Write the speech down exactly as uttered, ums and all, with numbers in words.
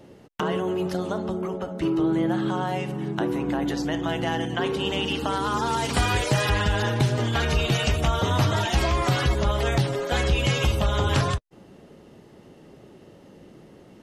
I don't mean to lump a group of people in a hive. I think I just met my dad in nineteen eighty-five. My dad in nineteen eighty-five. My father, nineteen eighty-five.